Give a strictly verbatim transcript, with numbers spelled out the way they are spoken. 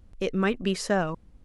It might be so.